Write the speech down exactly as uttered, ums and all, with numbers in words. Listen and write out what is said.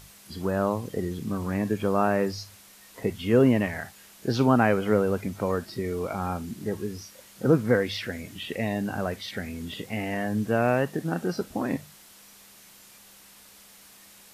as well. It is Miranda July's Kajillionaire. This is one I was really looking forward to. Um, it was it looked very strange, and I like strange, and uh, it did not disappoint.